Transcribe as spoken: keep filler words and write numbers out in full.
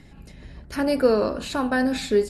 他那个上班的时